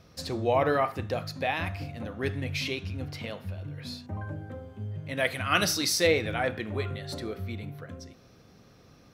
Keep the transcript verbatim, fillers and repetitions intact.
to water off the duck's back and the rhythmic shaking of tail feathers. And I can honestly say that I've been witness to a feeding frenzy.